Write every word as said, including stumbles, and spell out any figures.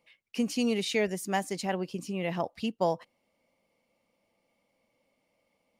continue to share this message? How do we continue to help people?